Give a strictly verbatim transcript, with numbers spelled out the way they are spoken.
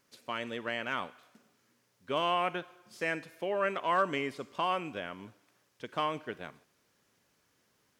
finally ran out. God sent foreign armies upon them to conquer them.